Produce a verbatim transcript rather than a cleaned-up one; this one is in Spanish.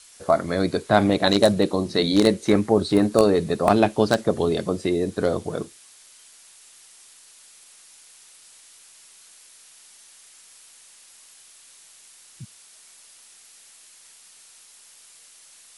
farmeo y todas estas mecánicas de conseguir el cien por ciento de, de todas las cosas que podía conseguir dentro del juego.